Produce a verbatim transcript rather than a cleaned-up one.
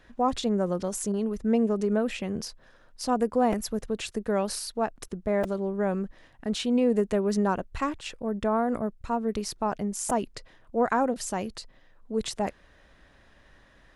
watching the little scene with mingled emotions, saw the glance with which the girl swept the bare little room, and she knew that there was not a patch or darn or poverty spot in sight, or out of sight, which that